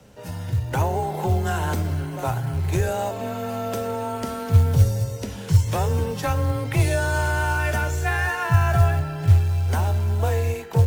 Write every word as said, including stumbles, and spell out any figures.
đau khổ ngàn vạn kiếp. Vầng trăng kia đã sẽ đôi làm mây cuốn